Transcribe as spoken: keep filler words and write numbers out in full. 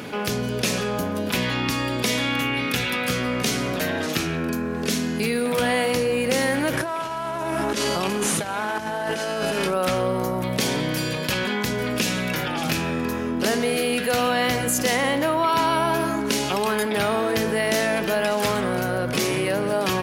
You wait in the car on the side of the road. Let me go and stand a while. I wanna know you're there, but I wanna be alone.